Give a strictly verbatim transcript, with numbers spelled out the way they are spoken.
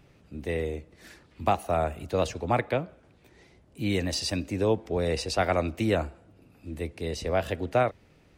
de Baza y toda su comarca, y en ese sentido, pues esa garantía de que se va a ejecutar